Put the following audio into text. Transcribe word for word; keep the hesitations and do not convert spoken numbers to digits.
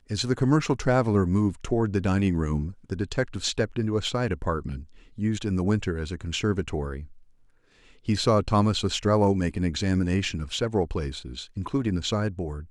As the commercial traveler moved toward the dining room, the detective stepped into a side apartment, used in the winter as a conservatory. He saw Thomas Ostrello make an examination of several places, including the sideboard,